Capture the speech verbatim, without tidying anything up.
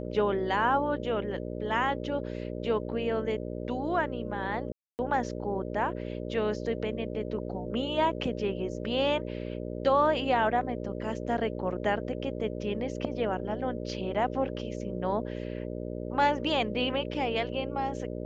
Yo lavo, yo plancho, yo cuido de tu animal, tu mascota, yo estoy pendiente de tu comida, que llegues bien, todo, y ahora me toca hasta recordarte que te tienes que llevar la lonchera porque si no, más bien dime que hay alguien más